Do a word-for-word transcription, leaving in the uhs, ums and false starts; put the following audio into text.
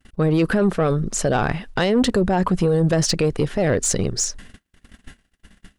"Where do you come from?" said I. "I am to go back with you and investigate the affair, it seems."